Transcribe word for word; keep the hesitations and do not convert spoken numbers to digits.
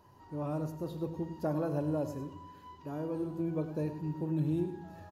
तेव्हा हा रस्तासुद्धा खूप चांगला झालेला असेल. डाव्या बाजूला तुम्ही बघताय पूर्ण ही